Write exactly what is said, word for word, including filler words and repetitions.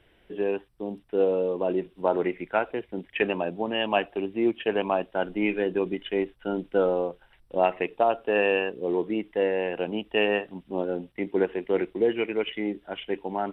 sunt valorificate, sunt cele mai bune, mai târziu cele mai tardive de obicei sunt afectate, lovite, rănite în timpul efectuării culegerilor și aș recomanda